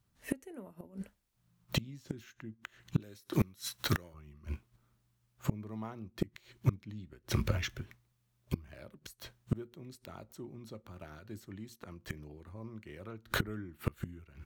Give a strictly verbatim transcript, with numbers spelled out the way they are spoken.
für Tenorhorn. Dieses Stück lässt uns träumen. Von Romantik und Liebe zum Beispiel. Im Herbst wird uns dazu unser Paradesolist am Tenorhorn Gerald Kröll verführen.